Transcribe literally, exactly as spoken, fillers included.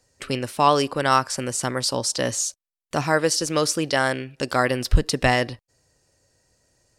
Between the fall equinox and the summer solstice, the harvest is mostly done, the gardens put to bed.